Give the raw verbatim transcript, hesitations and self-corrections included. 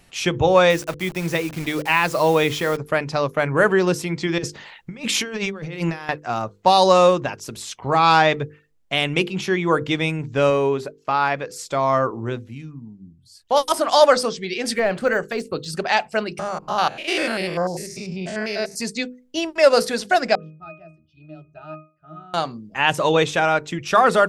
Shaboys, a few things that you can do. As always, share with a friend, tell a friend, wherever you're listening to this. Make sure that you are hitting that uh, follow, that subscribe, and making sure you are giving those five-star reviews. Follow us on all of our social media, Instagram, Twitter, Facebook. Just go at Friendly uh, It's just do email those to us, friendly podcast at gmail dot com. As always, shout out to Charizard